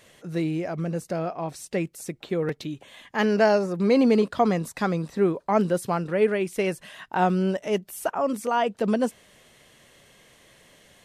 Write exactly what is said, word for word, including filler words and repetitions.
the uh, Minister of State Security. And there's many, many comments coming through on this one. Ray Ray says, um, it sounds like the Minister